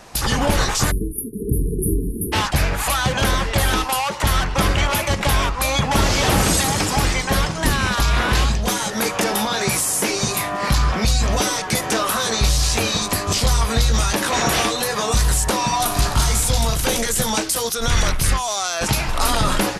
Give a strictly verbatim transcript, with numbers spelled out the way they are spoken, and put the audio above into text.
You wanna try? Fight like in a motor, rock you like a cop, me while you're set, talking knock knock. Why make the money see? Me why get the honey? She traveling in my car, living like a star. Ice on my fingers and my toes, and I'm a toys. Uh.